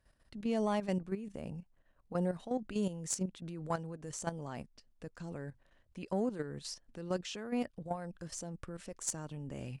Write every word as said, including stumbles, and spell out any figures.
to be alive and breathing, when her whole being seemed to be one with the sunlight, the color, the odors, the luxuriant warmth of some perfect Saturn day.